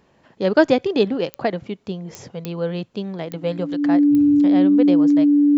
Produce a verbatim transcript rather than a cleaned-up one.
Yeah, because they I think they look at quite a few things when they were rating like the value of the card. I I remember there was like